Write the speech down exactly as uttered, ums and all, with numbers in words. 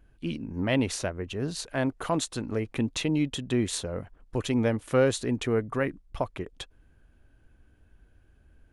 eaten many savages, and constantly continued to do so, putting them first into a great pocket.